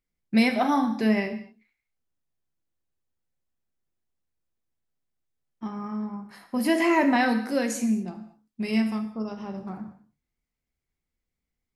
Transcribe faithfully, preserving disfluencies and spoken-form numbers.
没哦，对。哦，我觉得他还蛮有个性的，梅艳芳说到他的话。